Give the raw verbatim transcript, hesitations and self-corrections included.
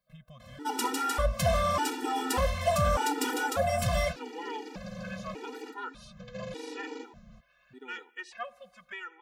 people do. It's helpful to bear